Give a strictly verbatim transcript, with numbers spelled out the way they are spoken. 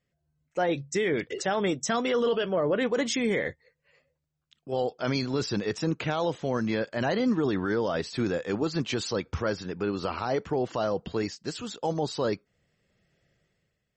Like, dude, tell me, tell me a little bit more. What did, what did you hear? Well, I mean, listen, it's in California, and I didn't really realize, too, that it wasn't just like president, but it was a high-profile place. This was almost like